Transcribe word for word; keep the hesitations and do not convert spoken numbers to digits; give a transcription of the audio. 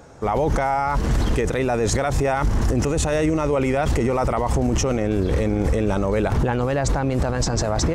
La boca, que trae la desgracia, entonces ahí hay una dualidad que yo la trabajo mucho en, el, en, en la novela. La novela está ambientada en San Sebastián.